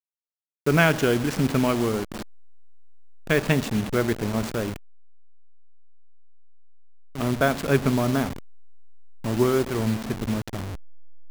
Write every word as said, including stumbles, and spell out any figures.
So now, Job, listen to my words. Pay attention to everything I say. I'm about to open my mouth. My words are on the tip of my tongue.